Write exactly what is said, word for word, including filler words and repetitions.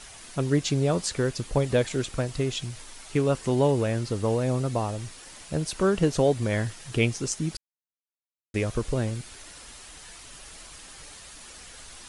On reaching the outskirts of Poindexter's plantation, he left the lowlands of the Leona bottom, and spurred his old mare against the steep of the upper plain.